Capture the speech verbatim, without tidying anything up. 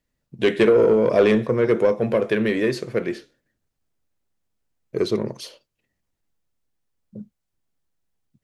Yo quiero alguien con el que pueda compartir mi vida y ser feliz. Eso nomás.